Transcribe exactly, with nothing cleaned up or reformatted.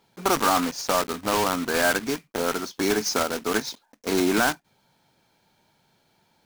Programmis saadud nõuande järgi pöördus Piirissaare turism eile